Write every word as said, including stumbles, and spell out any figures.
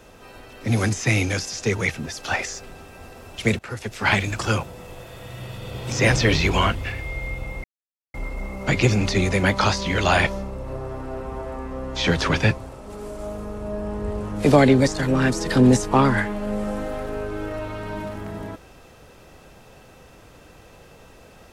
Anyone sane knows to stay away from this place. Which made it perfect for hiding the clue. These answers you want. If I give them to you, they might cost you your life. Sure it's worth it? We've already risked our lives to come this far.